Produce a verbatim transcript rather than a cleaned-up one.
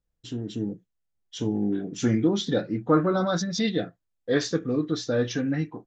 su, su, su, su industria. ¿Y cuál fue la más sencilla? Este producto está hecho en México.